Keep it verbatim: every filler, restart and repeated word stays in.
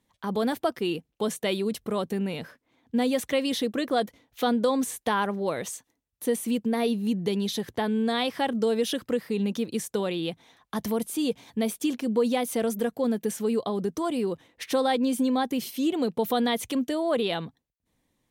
Або навпаки, постають проти них. Найяскравіший приклад – фандом Star Wars. Це світ найвідданіших та найхардовіших прихильників історії. А творці настільки бояться роздраконити свою аудиторію, що ладні знімати фільми по фанатським теоріям.